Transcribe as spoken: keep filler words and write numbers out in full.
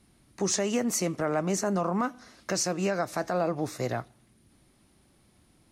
Posseïen sempre la més enorme que s'havia agafat a l'Albufera.